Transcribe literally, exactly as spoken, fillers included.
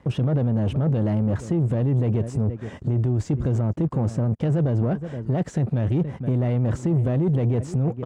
Au schéma d'aménagement de la M R C Vallée de la Gatineau. Les dossiers présentés concernent Casabazois, Lac-Sainte-Marie et la M R C Vallée de la Gatineau